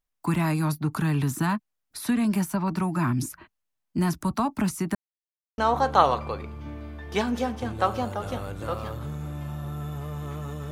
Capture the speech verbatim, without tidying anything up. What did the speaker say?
kurią jos dukra Liza surengė savo draugams, nes po to prasideda...